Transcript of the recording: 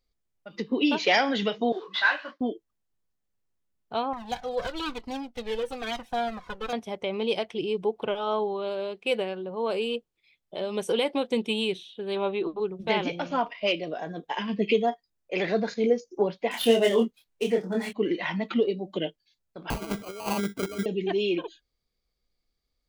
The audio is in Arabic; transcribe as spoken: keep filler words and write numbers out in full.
ما بتفوقيش صح. يعني، انا مش بفوق، مش عارفه افوق. اه لا، وقبل ما بتنامي بتبقي لازم عارفة محضرة انت هتعملي اكل ايه بكرة وكده، اللي هو ايه، آه، مسؤوليات ما بتنتهيش زي ما بيقولوا ده فعلا دي يعني. اصعب حاجه بقى، انا بقى قاعده كده، الغدا خلص وارتاح شويه بقى، اقول ايه ده، طب انا هاكل هناكله ايه بكره، طب هطلعه من الثلاجه بالليل.